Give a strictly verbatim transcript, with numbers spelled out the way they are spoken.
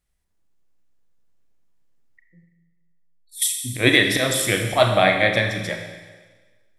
有一点像玄幻吧，应该这样子讲。